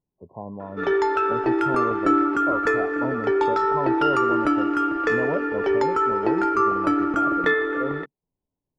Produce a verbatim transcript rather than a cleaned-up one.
the timeline. Like this kind of was like, oh crap, moments, but Colin Farrell's the one that's like, you know what, no credit, no worries, we're gonna make this happen. And